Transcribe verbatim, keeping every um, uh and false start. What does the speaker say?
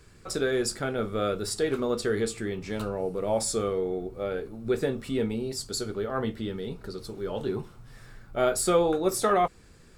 Today is kind of uh, the state of military history in general, but also uh, within P M E, specifically Army P M E, because that's what we all do. Uh, so let's start off